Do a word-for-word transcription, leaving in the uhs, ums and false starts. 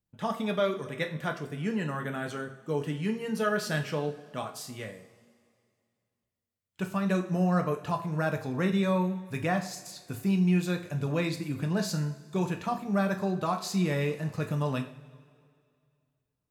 Talking about or to get in touch with a union organizer, go to unions are essential dot c a. To find out more about Talking Radical Radio, the guests, the theme music, and the ways that you can listen, go to talking radical dot c a and click on the link